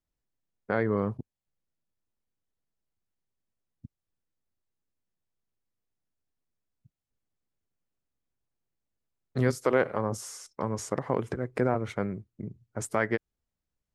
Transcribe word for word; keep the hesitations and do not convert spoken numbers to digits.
ايوه. يا اسطى لا، انا الص- انا الصراحه قلت لك كده علشان استعجل.